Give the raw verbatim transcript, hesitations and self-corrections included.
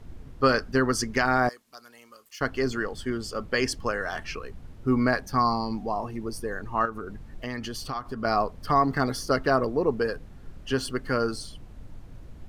but there was a guy by the name of Chuck Israels, who's a bass player actually, who met Tom while he was there in Harvard, and just talked about Tom kind of stuck out a little bit just because